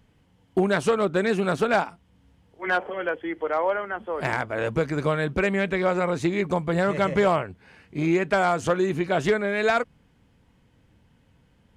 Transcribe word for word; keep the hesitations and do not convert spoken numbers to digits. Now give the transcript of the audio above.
¿Una sola o tenés una sola? Una sola, sí, por ahora una sola. Ah, pero después que con el premio este que vas a recibir con Peñarol campeón y esta solidificación en el arco,